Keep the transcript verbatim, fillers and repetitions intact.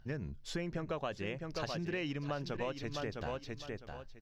는 수행평가 과제에 자신들의 이름만 적어 제출했다.